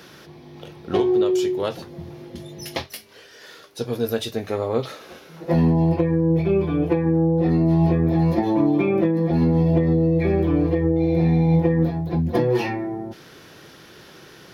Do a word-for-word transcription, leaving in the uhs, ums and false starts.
Lub na przykład, zapewne znacie ten kawałek.